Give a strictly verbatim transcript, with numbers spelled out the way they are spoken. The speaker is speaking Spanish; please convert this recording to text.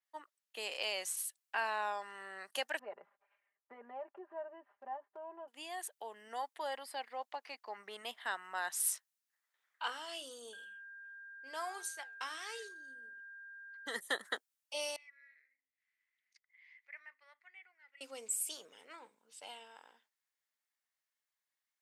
que es, am, ¿qué prefieres? ¿Tener que usar disfraz todos los días o no poder usar ropa que combine jamás? Ay, no usa, ay. Em, pero me puedo poner un abrigo encima, ¿no? O sea,